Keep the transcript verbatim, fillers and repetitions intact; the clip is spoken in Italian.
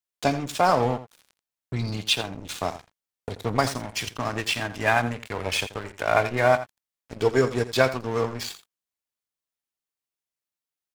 anni fa o quindici anni fa, perché ormai sono circa una decina di anni che ho lasciato l'Italia, dove ho viaggiato, dove ho vissuto.